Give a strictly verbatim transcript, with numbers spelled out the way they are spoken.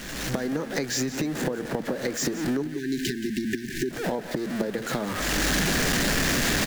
By not exiting for the proper exit, no money can be deducted or paid by the car.